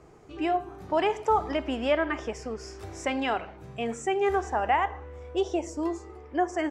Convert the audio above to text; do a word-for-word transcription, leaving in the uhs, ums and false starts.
Por esto le pidieron a Jesús: Señor, enséñanos a orar, y Jesús los enseñó.